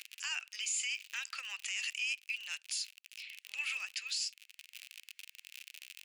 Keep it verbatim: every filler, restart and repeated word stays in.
à laisser un commentaire et une note. Bonjour à tous.